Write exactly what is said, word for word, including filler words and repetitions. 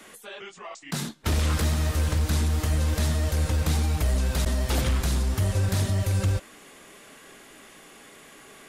Said it's Rocky.